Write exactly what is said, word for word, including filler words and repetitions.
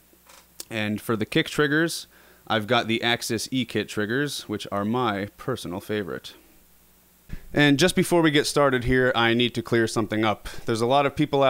And for the kick triggers, I've got the Axis E-Kit triggers, which are my personal favorite. And just before we get started here, I need to clear something up. There's a lot of people out